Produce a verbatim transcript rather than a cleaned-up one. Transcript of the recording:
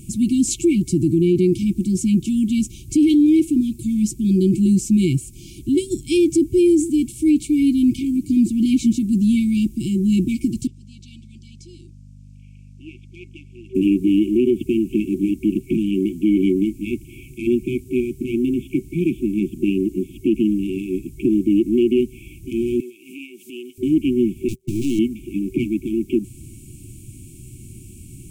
As we go straight to the Grenadian capital, Saint George's, to hear live from our correspondent Lou Smith. Lou, it appears that free trade and CARICOM's relationship with Europe uh, were back at the top of the agenda on day two. Yes, quite definitely. The leaders spent a great deal of time dealing with that. And in fact, uh, Prime Minister Patterson has been uh, speaking uh, to the media. Uh, he has been urging his colleagues in CARICOM to